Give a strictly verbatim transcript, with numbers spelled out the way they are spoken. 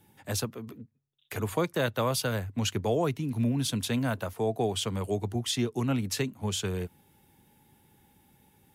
Altså, kan du frygte, at der også er måske borgere i din kommune, som tænker, at der foregår, som Roger Buch siger, underlige ting hos... Øh